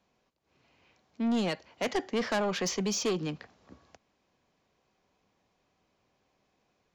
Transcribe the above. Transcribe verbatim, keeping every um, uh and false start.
Нет, это ты хороший собеседник.